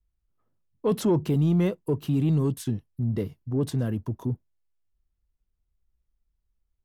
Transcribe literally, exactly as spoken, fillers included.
Otu oke n'ime oke iri na otu nde bụ otu narị puku.